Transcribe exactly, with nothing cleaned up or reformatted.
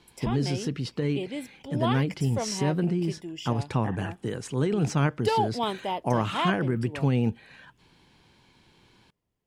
Tommy, at Mississippi State in the nineteen seventies. I was taught uh-huh. about this. Leyland cypresses are a hybrid between